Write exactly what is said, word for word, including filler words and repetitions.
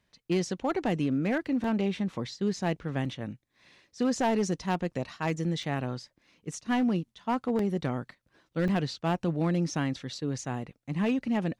is supported by the American Foundation for Suicide Prevention. Suicide is a topic that hides in the shadows. It's time we talk away the dark, learn how to spot the warning signs for suicide, and how you can have an